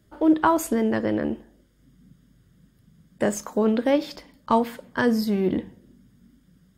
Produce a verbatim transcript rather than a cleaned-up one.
und Ausländerinnen. Das Grundrecht auf Asyl.